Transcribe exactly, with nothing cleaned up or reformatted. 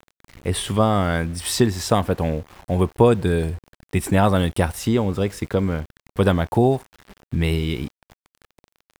est souvent euh, difficile. C'est ça, en fait. On ne veut pas de, d'itinérance dans notre quartier. On dirait que c'est comme, euh, pas dans ma cour, mais